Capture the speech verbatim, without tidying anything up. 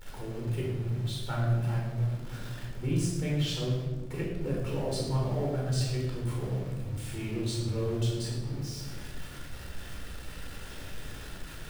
golden kingdom, span and anger. These things shall grip their claws upon all men as heretofore, in fields and roads and cities.